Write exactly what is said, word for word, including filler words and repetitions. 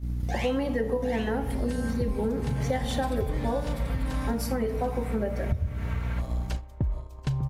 Romet de Gourianoff, Olivier Bon, Pierre-Charles Cros en sont les trois cofondateurs.